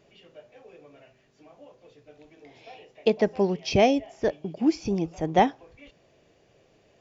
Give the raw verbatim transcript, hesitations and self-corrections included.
Это получается гусеница, да?